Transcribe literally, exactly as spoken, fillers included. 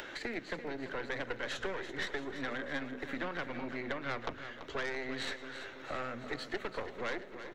succeed simply because they have the best stories. They, you know, and if you don't have a movie, you don't have plays, um, it's difficult, right?